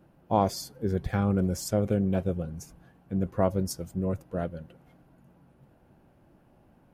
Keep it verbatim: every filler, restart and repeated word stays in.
Oss is a town in the southern Netherlands, in the province of North Brabant.